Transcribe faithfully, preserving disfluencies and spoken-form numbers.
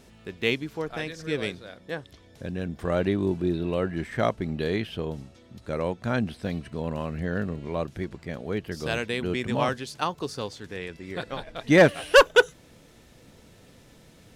the day before Thanksgiving. I didn't realize that. Yeah. And then Friday will be the largest shopping day, so we've got all kinds of things going on here, and a lot of people can't wait. They're going Saturday to will be the largest Alka-Seltzer day of the year. Oh. Yes.